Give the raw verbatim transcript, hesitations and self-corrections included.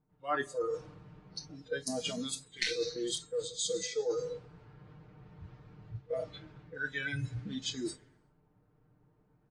body fur. I didn't take much on this particular piece because it's so short. But here again, me too.